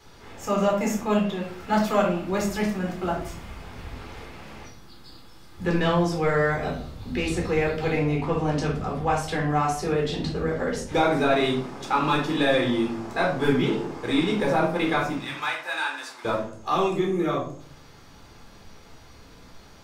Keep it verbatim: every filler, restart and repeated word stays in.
So that is called natural waste treatment plant. The mills were uh, basically outputting the equivalent of, of Western raw sewage into the rivers. Really,